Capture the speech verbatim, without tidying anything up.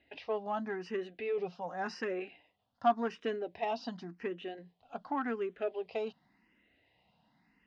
Natural Wonders, his beautiful essay, published in the Passenger Pigeon, a quarterly publication.